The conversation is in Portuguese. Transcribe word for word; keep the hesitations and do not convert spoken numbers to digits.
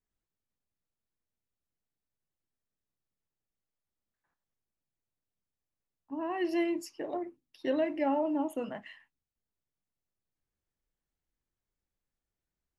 Ai, gente, que, le- que legal, nossa, né?